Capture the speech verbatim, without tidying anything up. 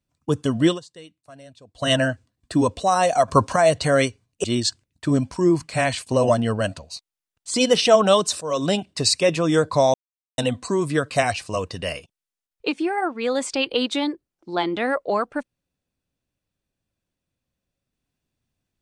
with the Real Estate Financial Planner to apply our proprietary strategies to improve cash flow on your rentals. See the show notes for a link to schedule your call and improve your cash flow today. If you're a real estate agent, lender, or professional,